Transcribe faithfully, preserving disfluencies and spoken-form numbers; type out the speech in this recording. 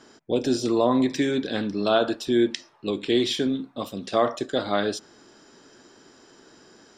What is the longitude and latitude location of Antarctica highest?